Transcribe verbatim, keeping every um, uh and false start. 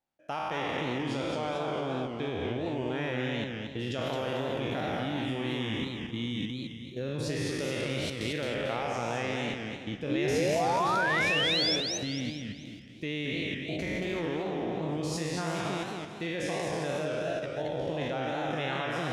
tá pegando, usa qual é o né? A gente já fala de um aplicativo e, e eu não sei se você também tem esteira em casa, né? E também assim, a experiência de ter o que melhorou, você já teve essa oportunidade de treinar